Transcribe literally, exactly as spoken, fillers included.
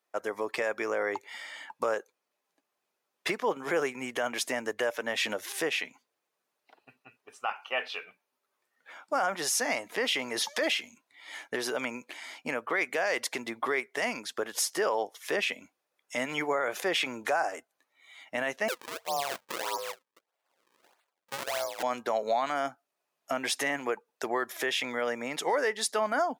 out their vocabulary, but people really need to understand the definition of fishing. It's not catching. Well, I'm just saying, fishing is fishing. There's, I mean, you know, great guides can do great things, but it's still fishing, and you are a fishing guide. And I think one don't want to understand what the word fishing really means, or they just don't know.